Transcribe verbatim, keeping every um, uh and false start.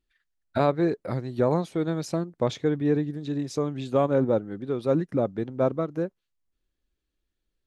Abi hani yalan söylemesen başka bir yere gidince de insanın vicdanı el vermiyor. Bir de özellikle abi benim berber de